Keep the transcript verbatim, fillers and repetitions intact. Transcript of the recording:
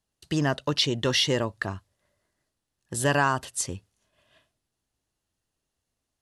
Spínat oči do široka. Zrádci.